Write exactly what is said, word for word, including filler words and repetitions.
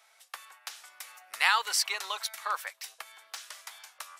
Now the skin looks perfect.